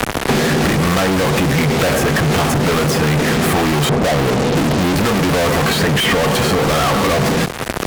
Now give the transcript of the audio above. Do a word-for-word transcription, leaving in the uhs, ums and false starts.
It may not give you better compatibility for your surveyor. There's a number of devices like a sync stripe to sort that out, but I've